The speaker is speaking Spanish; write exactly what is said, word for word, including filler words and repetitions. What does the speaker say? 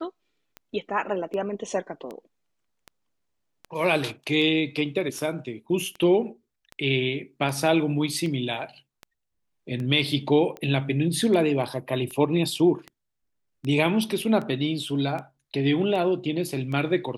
costo y está relativamente cerca todo. Órale, qué, qué interesante. Justo eh, pasa algo muy similar en México, en la península de Baja California Sur. Digamos que es una península que de un lado tienes el mar de Cortés,